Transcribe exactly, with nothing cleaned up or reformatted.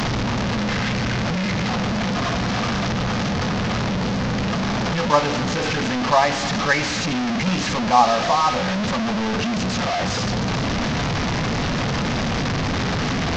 Dear brothers and sisters in Christ, grace to you and peace from God our Father and from the Lord Jesus Christ.